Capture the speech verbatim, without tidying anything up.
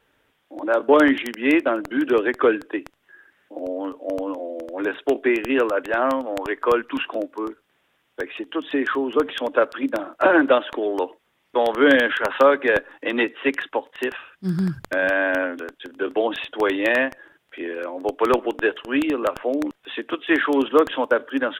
On abat un gibier dans le but de récolter. On on, on laisse pas périr la viande, on récolte tout ce qu'on peut. Fait que c'est toutes ces choses-là qui sont apprises dans, dans ce cours-là. On veut un chasseur qui a une éthique sportive, mm-hmm. euh, de, de bons citoyens, puis euh, on va pas là pour détruire la faune. C'est toutes ces choses-là qui sont apprises dans ce